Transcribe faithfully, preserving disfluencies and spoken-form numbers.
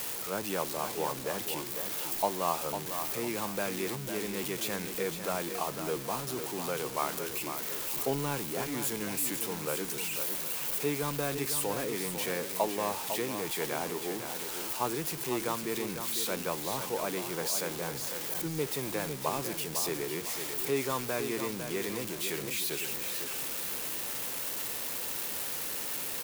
radıyallahu anh der ki, Allah'ın peygamberlerin yerine geçen Ebdal adlı bazı kulları vardır ki, onlar yeryüzünün sütunlarıdır. Peygamberlik sona erince Allah Celle Celaluhu, Hazreti Peygamber'in sallallahu aleyhi ve sellem ümmetinden bazı kimseleri peygamberlerin yerine geçirmiştir.